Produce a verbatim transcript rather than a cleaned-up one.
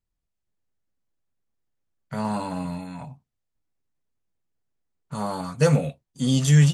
ああ、ああ、でも、いい充実